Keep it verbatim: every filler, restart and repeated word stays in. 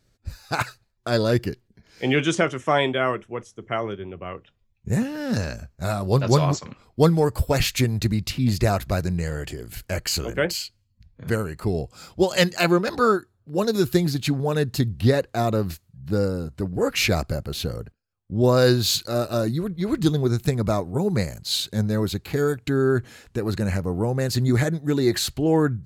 I like it. And you'll just have to find out what's the Paladin about. Yeah. Uh, one, That's one, awesome. One more question to be teased out by the narrative. Excellent. Okay. Very cool. Well, and I remember one of the things that you wanted to get out of the the workshop episode was uh, uh, you were you were dealing with a thing about romance, and there was a character that was going to have a romance, and you hadn't really explored